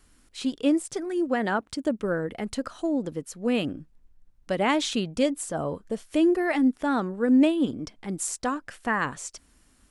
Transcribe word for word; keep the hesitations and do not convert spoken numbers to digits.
She instantly went up to the bird and took hold of its wing. But as she did so, the finger and thumb remained and stuck fast.